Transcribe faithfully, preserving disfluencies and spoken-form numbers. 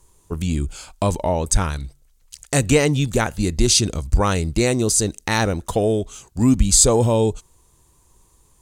review of all time. Again, you've got the addition of Bryan Danielson, Adam Cole, Ruby Soho,